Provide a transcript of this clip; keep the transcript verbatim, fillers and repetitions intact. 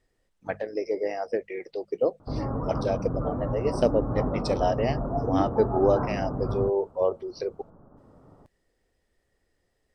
Mutton लेके गए यहाँ से डेढ़ दो किलो, और जाके बनाने लगे, सब अपनी अपनी चला रहे हैं। वहां पे बुआ के यहाँ पे जो और दूसरे